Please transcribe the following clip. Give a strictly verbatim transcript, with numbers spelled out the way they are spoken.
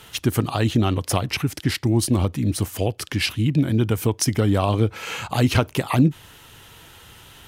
Stefan Eich in einer Zeitschrift gestoßen, hat ihm sofort geschrieben, Ende der vierziger Jahre. Eich hat geantwortet.